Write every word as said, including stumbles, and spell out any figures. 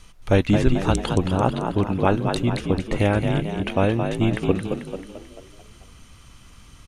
Bei diesem Patronat wurden Valentin von Terni und Valentin von